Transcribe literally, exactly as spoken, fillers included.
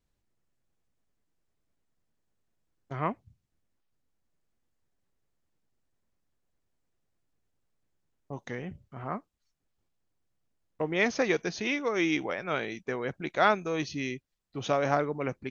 Ajá. Ok. Ajá. Comienza, yo te sigo y bueno, y te voy explicando y si tú sabes algo me lo explicas.